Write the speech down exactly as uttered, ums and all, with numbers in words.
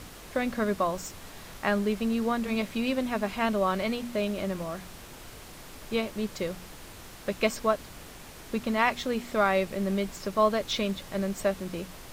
throwing curveballs, and leaving you wondering if you even have a handle on anything anymore. Yeah, me too. But guess what? We can actually thrive in the midst of all that change and uncertainty.